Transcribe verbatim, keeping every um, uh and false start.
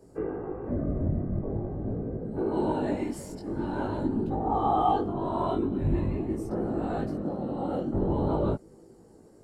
I stand all amazed at the Lord.